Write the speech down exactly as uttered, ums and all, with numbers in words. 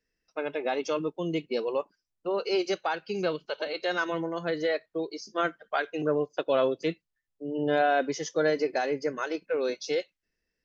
রাস্তাঘাটে গাড়ি চলবে কোন দিক দিয়ে বলো? তো এই যে পার্কিং ব্যবস্থাটা, এটা না আমার মনে হয় যে একটু স্মার্ট পার্কিং ব্যবস্থা করা উচিত। উম, আহ, বিশেষ করে যে গাড়ির যে মালিকরা রয়েছে